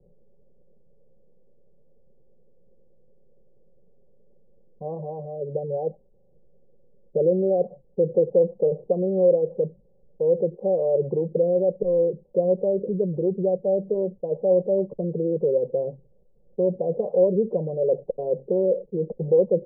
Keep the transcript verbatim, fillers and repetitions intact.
हाँ हाँ हाँ एकदम यार, चलेंगे यार। फिर तो सब कम ही हो रहा है सब, बहुत अच्छा है। और ग्रुप रहेगा तो क्या होता है कि जब ग्रुप जाता है तो पैसा होता है वो कंट्रीब्यूट हो जाता है, तो पैसा और भी कम होने लगता है, तो ये तो बहुत अच्छा